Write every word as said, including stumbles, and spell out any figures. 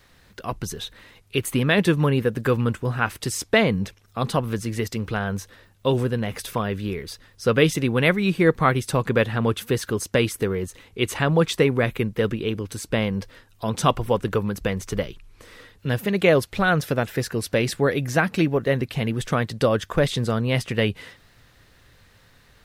The opposite. It's the amount of money that the government will have to spend on top of its existing plans over the next five years. So basically, whenever you hear parties talk about how much fiscal space there is, it's how much they reckon they'll be able to spend on top of what the government spends today. Now, Fine Gael's plans for that fiscal space were exactly what Enda Kenny was trying to dodge questions on yesterday.